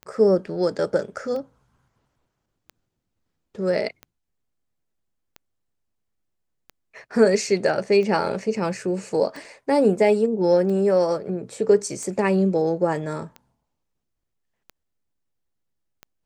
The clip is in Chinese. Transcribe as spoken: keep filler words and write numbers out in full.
课读我的本科。对，是的，非常非常舒服。那你在英国，你有你去过几次大英博物馆呢？